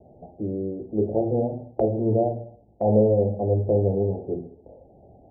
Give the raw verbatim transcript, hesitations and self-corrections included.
Y mi traje ayuda a mi a mi entendimiento.